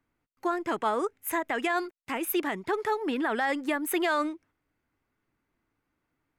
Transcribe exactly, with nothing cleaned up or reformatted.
光淘寶、刷抖音、睇視頻，通通免流量任性用。